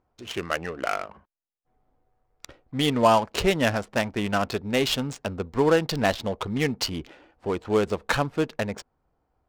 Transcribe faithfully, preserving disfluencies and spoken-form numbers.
Shimanyula. Meanwhile, Kenya has thanked the United Nations and the broader international community for its words of comfort and